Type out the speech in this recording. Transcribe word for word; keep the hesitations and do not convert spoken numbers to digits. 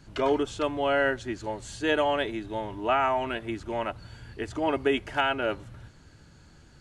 go to somewhere. He's going to sit on it. He's going to lie on it. He's going to, it's going to be kind of